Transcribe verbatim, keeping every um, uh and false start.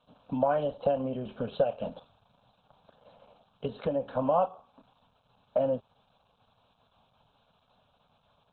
minus ten meters per second. It's going to come up and it's